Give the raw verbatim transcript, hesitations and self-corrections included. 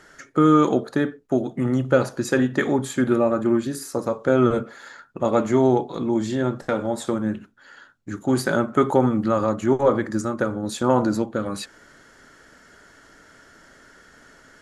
Tu peux opter pour une hyper spécialité au-dessus de la radiologie, ça s'appelle la radiologie interventionnelle. Du coup, c'est un peu comme de la radio avec des interventions, des opérations.